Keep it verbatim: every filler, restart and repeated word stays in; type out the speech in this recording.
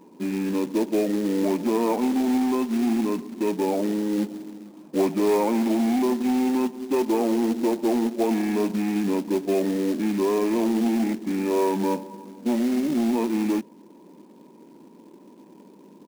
كفروا وجاعل الذين اتبعوك وجاعل الذين اتبعوك فوق الذين كفروا إلى يوم القيامة ثم إليك